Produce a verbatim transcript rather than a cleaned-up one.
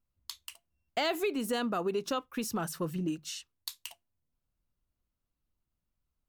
Every December we dey chop Christmas for village.